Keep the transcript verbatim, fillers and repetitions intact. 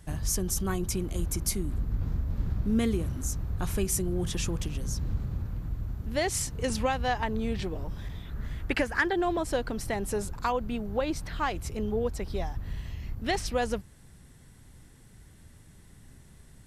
Since nineteen eighty-two, millions are facing water shortages. This is rather unusual because under normal circumstances, I would be waist height in water here. This reservoir